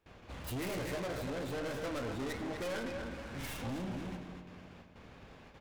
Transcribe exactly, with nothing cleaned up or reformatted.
Tienen las cámaras, señores, ya las cámaras, ¿cómo quedan? ¿Sí?